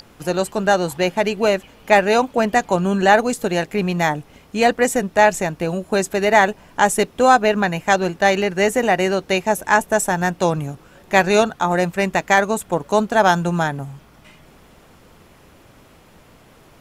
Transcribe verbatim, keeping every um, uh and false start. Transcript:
De los condados Béjar y Webb, Carreón cuenta con un largo historial criminal y al presentarse ante un juez federal aceptó haber manejado el tráiler desde Laredo, Texas hasta San Antonio. Carreón ahora enfrenta cargos por contrabando humano.